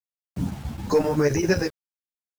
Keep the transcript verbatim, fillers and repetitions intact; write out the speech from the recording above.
Como medida de